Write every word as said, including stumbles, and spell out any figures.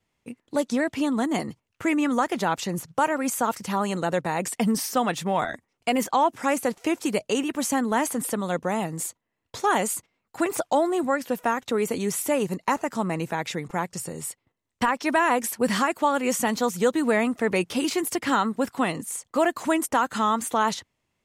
Like European linen, premium luggage options, buttery soft Italian leather bags, and so much more. And is all priced at fifty to eighty percent less than similar brands. Plus, Quince only works with factories that use safe and ethical manufacturing practices. Pack your bags with high-quality essentials you'll be wearing for vacations to come with Quince. Go to quince.com slash